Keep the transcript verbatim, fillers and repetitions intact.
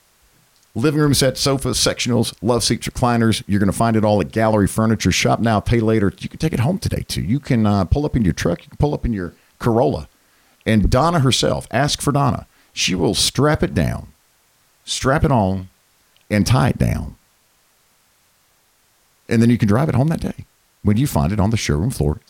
Living room set, sofas, sectionals, love seats, recliners. You're going to find it all at Gallery Furniture. Shop now, pay later. You can take it home today, too. You can uh, pull up in your truck. You can pull up in your Corolla. And Donna herself, ask for Donna. She will strap it down, strap it on, and tie it down. And then you can drive it home that day when you find it on the showroom floor